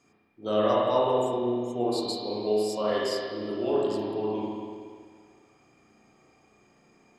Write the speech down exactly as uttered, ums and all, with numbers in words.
There are powerful forces on both sides, and the war is important.